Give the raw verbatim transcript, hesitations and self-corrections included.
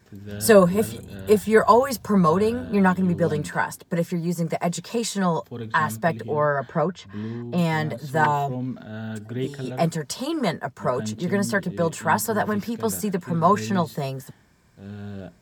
That, so if uh, if you're always promoting, uh, you're not going to be building trust. But if you're using the educational example, aspect here, or approach and the, from, uh, the entertainment approach, you're going to start to build trust so that when people see the promotional things, uh,